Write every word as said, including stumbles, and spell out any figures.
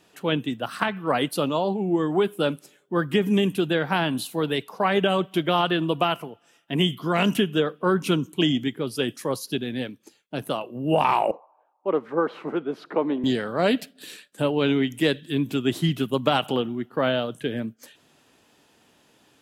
twenty. The Hagrites and all who were with them were given into their hands, for they cried out to God in the battle, and he granted their urgent plea because they trusted in him. I thought, wow, what a verse for this coming year, right? That when we get into the heat of the battle and we cry out to him.